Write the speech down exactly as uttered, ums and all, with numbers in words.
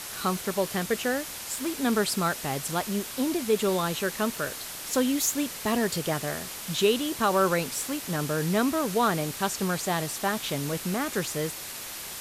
Comfortable temperature? Sleep Number smart beds let you individualize your comfort, so you sleep better together. J D Power ranks Sleep Number number one in customer satisfaction with mattresses